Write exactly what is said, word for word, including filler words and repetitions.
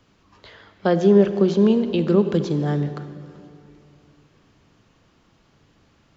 Владимир Кузьмин и группа «Динамик».